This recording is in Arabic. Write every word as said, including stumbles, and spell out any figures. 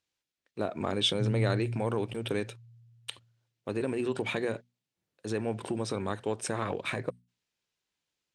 لا معلش، انا لازم اجي عليك مره واثنين وثلاثه. بعدين لما تيجي تطلب حاجه زي ما هو بيطلب مثلا معاك تقعد ساعه او حاجه،